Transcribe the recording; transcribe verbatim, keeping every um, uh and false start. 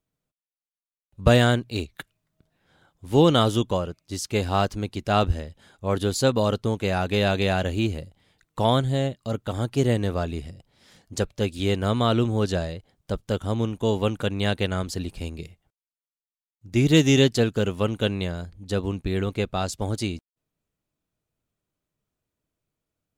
बयान एक। वो नाजुक औरत जिसके हाथ में किताब है और जो सब औरतों के आगे आगे आ रही है, कौन है और कहाँ की रहने वाली है? जब तक ये न मालूम हो जाए तब तक हम उनको वन कन्या के नाम से लिखेंगे। धीरे धीरे चलकर वन कन्या जब उन पेड़ों के पास पहुंची